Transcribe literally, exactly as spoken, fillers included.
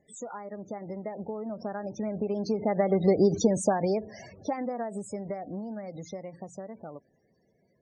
Şuşu Ayrım kəndində qoyun otaran iki min birinci il təvəllüdlü İlkin Sarıyev kənd ərazisində minaya düşərək xəsarət alıb.